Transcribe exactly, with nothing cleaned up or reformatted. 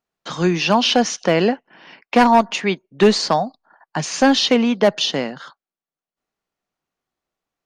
Rue Jean Chastel, quarante-huit, deux cents à Saint-Chély-d'Apcher